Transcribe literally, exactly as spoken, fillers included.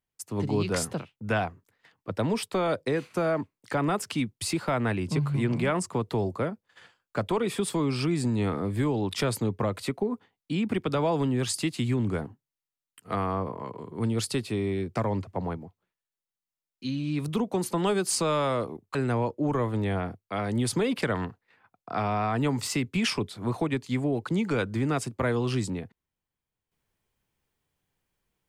года. Трикстер? Да. Потому что это канадский психоаналитик угу. юнгианского толка, который всю свою жизнь вел частную практику и преподавал в университете Юнга. В университете Торонто, по-моему. И вдруг он становится локального уровня ньюсмейкером, о нем все пишут, выходит его книга «двенадцать правил жизни».